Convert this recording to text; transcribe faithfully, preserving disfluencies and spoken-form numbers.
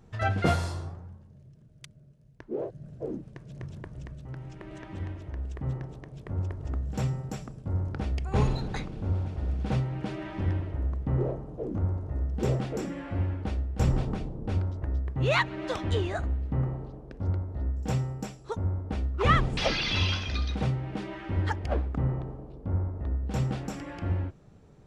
やっといいよ。